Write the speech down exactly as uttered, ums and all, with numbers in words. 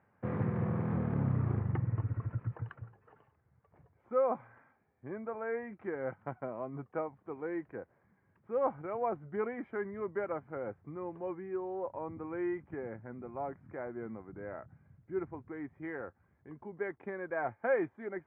So, in the lake, uh, on the top of the lake. Uh, so, that was Billy showing you a bit of uh, snowmobile on the lake uh, and the log cabin over there. Beautiful place here in Quebec, Canada. Hey, see you next time.